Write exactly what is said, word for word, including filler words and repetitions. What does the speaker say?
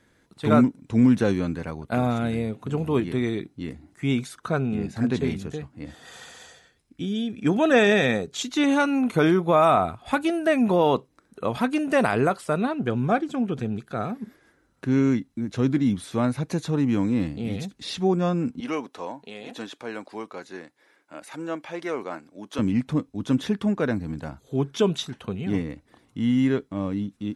제가 동물, 동물자유연대라고 아, 예. 그 정도 예. 되게 예. 귀에 익숙한 예, 삼 대 메이저죠. 예. 이 요번에 취재한 결과 확인된 것 어, 확인된 안락사는 한 몇 마리 정도 됩니까? 그 저희들이 입수한 사체 처리 비용이 예. 십오 년 일월부터 예. 이천십팔 년 구월까지 삼 년 팔 개월간 오 점 일 톤, 오 점 칠 톤 가량 됩니다. 오 점 칠 톤이요? 예. 이, 어, 이, 이